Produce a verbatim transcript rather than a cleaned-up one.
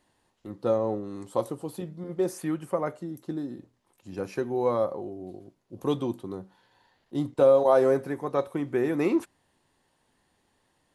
Então, só se eu fosse imbecil de falar que, que ele que já chegou a- o, o produto, né? Então, aí eu entrei em contato com o eBay, eu nem